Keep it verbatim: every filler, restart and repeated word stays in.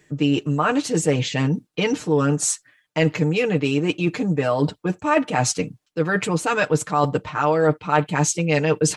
the monetization, influence, and community that you can build with podcasting. The virtual summit was called The Power of Podcasting, and it was